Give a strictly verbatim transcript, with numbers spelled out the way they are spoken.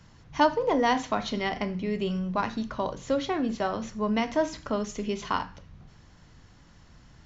helping the less fortunate and building what he called social reserves were matters close to his heart